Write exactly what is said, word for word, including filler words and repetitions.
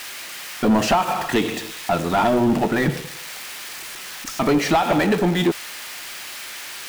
wenn man Schacht kriegt. Also da haben wir ein Problem. Aber ich schlage am Ende vom Video